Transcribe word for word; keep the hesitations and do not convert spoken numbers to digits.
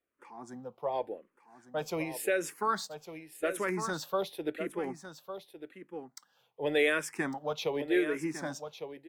causing the problem. Causing right. The so problem. he says first. Right. So he says that's why first, he says first to the people. That's why he says first to the people when they ask him, "What shall we do?" That he him, says, "What shall we do?"